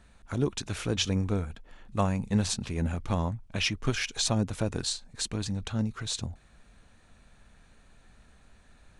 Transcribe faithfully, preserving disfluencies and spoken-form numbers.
I looked at the fledgling bird, lying innocently in her palm, as she pushed aside the feathers, exposing a tiny crystal.